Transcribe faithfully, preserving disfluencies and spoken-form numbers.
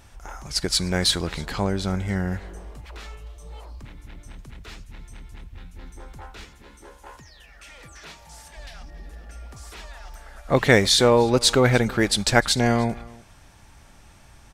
Uh, let's get some nicer looking colors on here. Okay, so let's go ahead and create some text now.